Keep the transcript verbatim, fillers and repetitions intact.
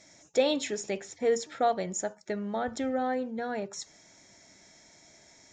Dangerously exposed province of the Madurai Nayaks.